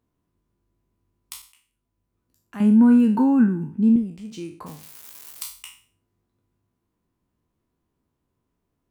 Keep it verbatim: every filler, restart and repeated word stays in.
Àìmọye góòlù nínú ìdíje kan.